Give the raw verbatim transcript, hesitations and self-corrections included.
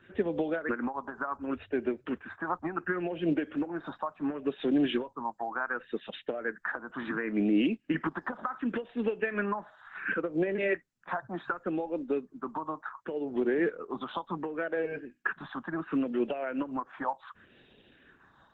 в България нали, могат да излязат на улиците да протестират. Ние, например, можем да помогнем с това, че може да сравним живота в България с Австралия, където живеем и ние. И по такъв начин просто да дадем едно сравнение как нещата могат да, да бъдат по-добре, защото в България, като се отидем, се наблюдава едно мафиотско